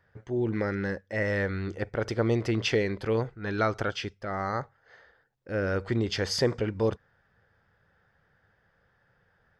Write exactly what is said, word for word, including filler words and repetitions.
Pullman è, è praticamente in centro, nell'altra città, eh, quindi c'è sempre il bordo